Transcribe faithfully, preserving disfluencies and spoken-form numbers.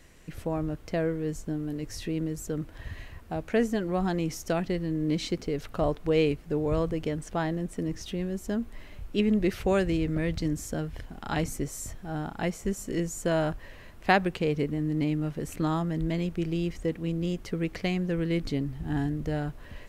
form of terrorism and extremism. Uh, President Rouhani started an initiative called WAVE, the World Against Violence and Extremism, even before the emergence of ISIS. Uh, ISIS is uh, fabricated in the name of Islam, and many believe that we need to reclaim the religion and uh,